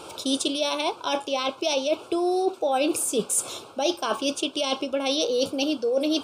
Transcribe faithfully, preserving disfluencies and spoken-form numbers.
खींच लिया है और टीआरपी आई है टू पॉइंट सिक्स। भाई काफ़ी अच्छी टीआरपी बढ़ाई है, एक नहीं दो नहीं